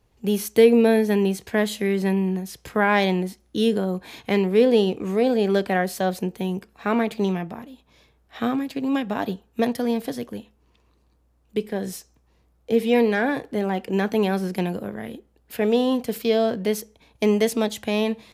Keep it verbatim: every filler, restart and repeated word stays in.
these stigmas and these pressures and this pride and this ego, and really, really look at ourselves and think, how am I treating my body? How am I treating my body, mentally and physically? Because if you're not, then like nothing else is going to go right. For me to feel this in this much pain,